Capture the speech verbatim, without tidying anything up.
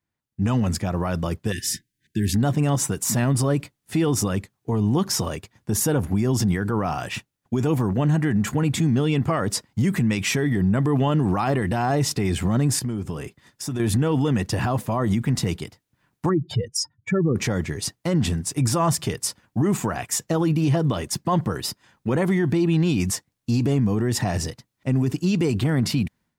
No one's got a ride like this. There's nothing else that sounds like, feels like, or looks like the set of wheels in your garage. With over one hundred twenty-two million parts, you can make sure your number one ride or die stays running smoothly, so there's no limit to how far you can take it. Brake kits, turbochargers, engines, exhaust kits, roof racks, L E D headlights, bumpers, whatever your baby needs, eBay Motors has it. And with eBay Guaranteed,